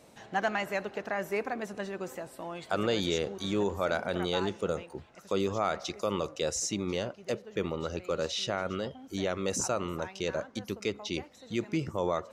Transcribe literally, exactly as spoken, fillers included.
Nada mais é do que trazer para a mesa das negociações. Anaye yuhora Aniele branco. Koyuhati konoke a simia epemona recora chane e a mesana que era ituketi. Yupi hoa